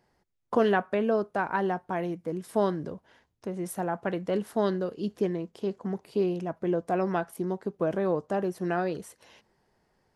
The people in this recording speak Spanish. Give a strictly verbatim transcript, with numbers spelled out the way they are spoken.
con la pelota a la pared del fondo. Entonces está la pared del fondo y tiene que como que la pelota lo máximo que puede rebotar es una vez.